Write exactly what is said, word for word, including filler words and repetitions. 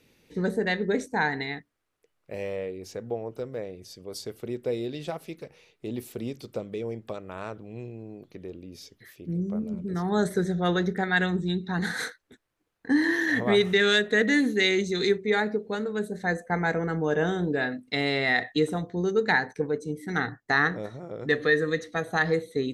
Que você deve gostar, né? É, esse é bom também. Se você frita ele, já fica. Ele frito também, ou empanado. Hum, que delícia que fica Hum, empanado assim. Nossa, você falou de camarãozinho empanado. Me Ah, deu até desejo. E o pior é que quando você faz o camarão na moranga, é... esse é um pulo do gato que eu vou te ensinar, tá? aham. Depois eu vou te passar a receita.